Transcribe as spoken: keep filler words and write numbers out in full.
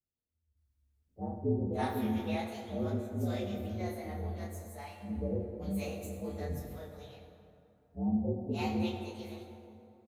Dafür gewährte ihm Gott, Zeuge vieler seiner Wunder zu sein und selbst Wunder zu vollbringen. Er entdeckte die